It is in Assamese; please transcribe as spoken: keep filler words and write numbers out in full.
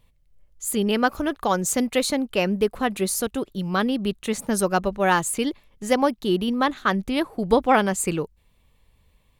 চিনেমাখনত কনচেনট্ৰেশ্যন কেম্প দেখুওৱা দৃশ্যটো ইমানেই বিতৃষ্ণা জগাব পৰা আছিল যে মই কেইদিনমান শান্তিৰে শুব পৰা নাছিলোঁ।